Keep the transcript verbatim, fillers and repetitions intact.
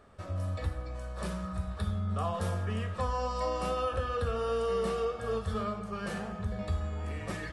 Now before the love of something